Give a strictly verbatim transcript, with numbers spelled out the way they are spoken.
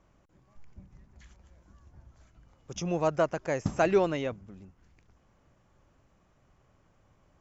почему вода такая соленая блин